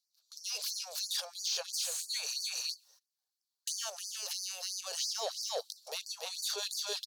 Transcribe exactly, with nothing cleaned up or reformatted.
Maybe we could, could